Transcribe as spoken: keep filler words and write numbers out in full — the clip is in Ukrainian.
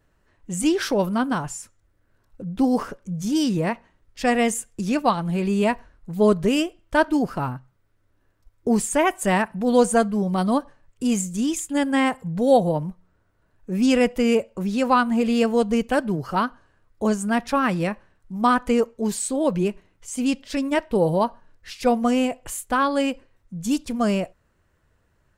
зійшов на нас. Дух діє через Євангеліє води та духа. Усе це було задумано і здійснене Богом. Вірити в Євангеліє води та духа означає мати у собі свідчення того, що ми стали дітьми